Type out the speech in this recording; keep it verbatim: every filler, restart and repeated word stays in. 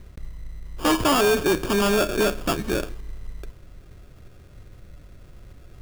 How far is it from our laptop here?